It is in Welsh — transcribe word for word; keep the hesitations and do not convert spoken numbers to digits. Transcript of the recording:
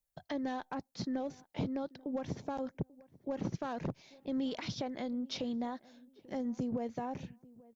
Yna adnodd hynod werthfawr i mi allan yn Tsieina yn ddiweddar.